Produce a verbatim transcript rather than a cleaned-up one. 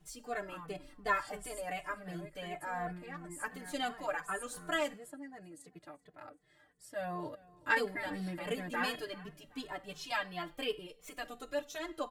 sicuramente da tenere a mente. Um, attenzione ancora allo spread, è un rendimento del B T P a dieci anni al tre virgola settantotto per cento,